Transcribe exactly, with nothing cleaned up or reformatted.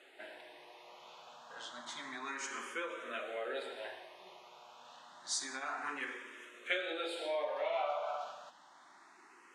There's an accumulation of filth in that water, isn't there? You see that? When you piddle this water out,